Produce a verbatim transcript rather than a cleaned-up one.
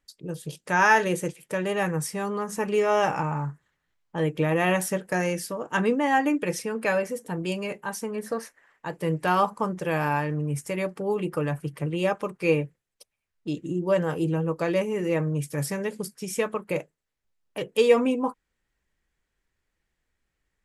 los fiscales, el fiscal de la Nación no han salido a, a- a declarar acerca de eso. A mí me da la impresión que a veces también eh, hacen esos atentados contra el Ministerio Público, la Fiscalía, porque, y, y bueno, y los locales de, de Administración de Justicia, porque eh, ellos mismos